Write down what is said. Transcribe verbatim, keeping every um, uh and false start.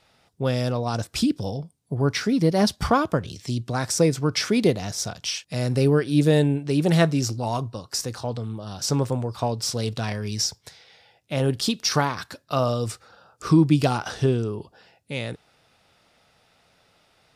when a lot of people were treated as property. The black slaves were treated as such. And they were even, they even had these log books. They called them, uh, some of them were called slave diaries, and it would keep track of who begot who. And